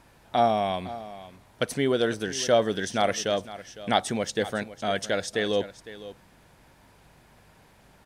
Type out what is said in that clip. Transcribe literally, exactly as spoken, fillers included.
Um, but to me, whether there's, there's shove or there's not a shove, not too much different. Uh, just got to stay low.